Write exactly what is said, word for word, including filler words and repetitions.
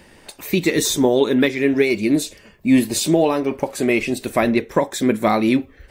theta is small and measured in radians, use the small angle approximations to find the approximate value